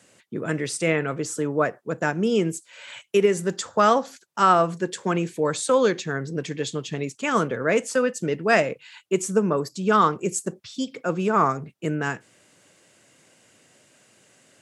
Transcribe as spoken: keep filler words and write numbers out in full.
you understand obviously what, what that means. It is the twelfth of the twenty-four solar terms in the traditional Chinese calendar, right? So it's midway. It's the most yang. It's the peak of yang in that